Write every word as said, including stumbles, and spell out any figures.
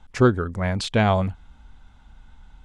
Trigger glanced down.